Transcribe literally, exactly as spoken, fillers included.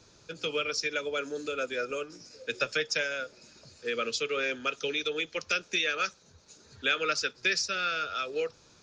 Puede recibir la Copa del Mundo de la Triatlón. Esta fecha eh, para nosotros es marca un hito muy importante y además le damos la certeza a World